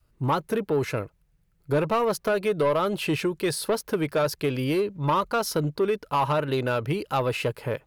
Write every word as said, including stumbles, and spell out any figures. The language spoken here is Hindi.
मातृपोषण गर्भावस्था के दौरान शिशु के स्वस्थ विकास के लिए माँ का संतुलित आहार लेना भी आवश्यक है।